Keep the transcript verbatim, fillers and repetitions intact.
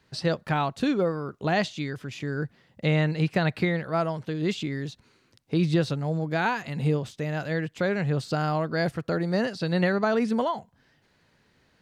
It's helped Kyle too over last year for sure, and he's kind of carrying it right on through this year's. He's just a normal guy, and he'll stand out there at the trailer and he'll sign autographs for thirty minutes, and then everybody leaves him alone.